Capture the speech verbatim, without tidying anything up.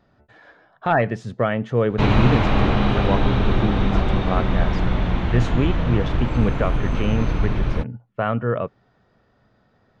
Hi, this is Brian Choi with the Food Institute, and welcome to the Food Institute podcast. This week, we are speaking with Doctor James Richardson, founder of